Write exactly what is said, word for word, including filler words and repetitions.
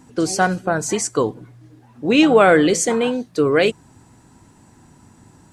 to San Francisco. We were listening to Ray